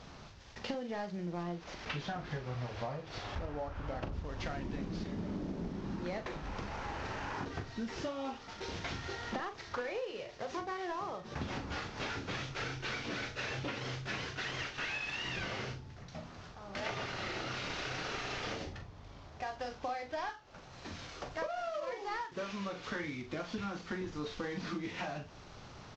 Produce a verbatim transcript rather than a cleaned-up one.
Killer Jasmine vibes. You sound care about no vibes. Gotta walk you back before trying things. Yep. This, uh... That's great. That's not bad at all. Alright. Got those boards up? Got those boards up? Doesn't look pretty. Definitely not as pretty as those frames we had.